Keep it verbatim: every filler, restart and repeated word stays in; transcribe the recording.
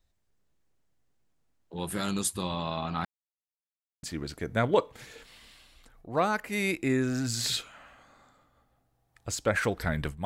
هو فعلا يا اسطى انا he was a kid. Now look, Rocky is a special kind of